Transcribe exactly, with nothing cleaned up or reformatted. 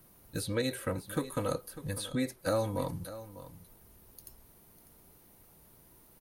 is made from coconut and sweet almond.